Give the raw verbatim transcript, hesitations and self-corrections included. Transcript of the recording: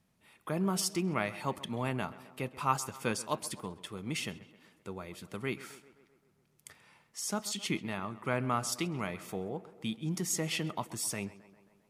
Grandma Stingray helped Moana get past the first obstacle to her mission, the waves of the reef. Substitute now Grandma Stingray for the intercession of the Saint